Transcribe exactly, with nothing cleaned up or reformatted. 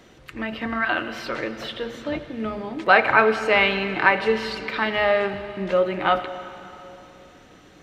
My camera ran out of storage, just like normal. Like I was saying, I just kind of am building up